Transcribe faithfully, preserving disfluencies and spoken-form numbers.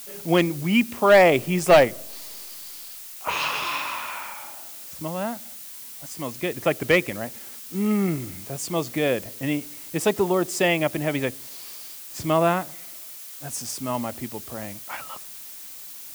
when we pray, he's like, ah, smell that? That smells good. It's like the bacon, right? Mmm, that smells good. And he, it's like the Lord's saying up in heaven, he's like, smell that? That's the smell of my people praying. I love